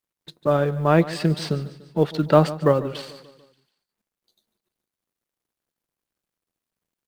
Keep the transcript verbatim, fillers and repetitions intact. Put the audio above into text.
by Mike Simpson of the Dust Brothers.